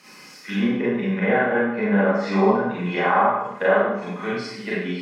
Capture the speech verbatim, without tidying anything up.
fliegen in mehreren Generationen im Jahr und werden von künstlicher Dichtung